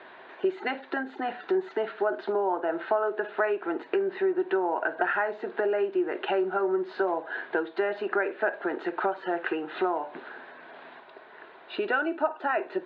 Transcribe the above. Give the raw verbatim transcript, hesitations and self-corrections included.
He sniffed and sniffed and sniffed once more, then followed the fragrance in through the door of the house of the lady that came home and saw those dirty great footprints across her clean floor. She'd only popped out to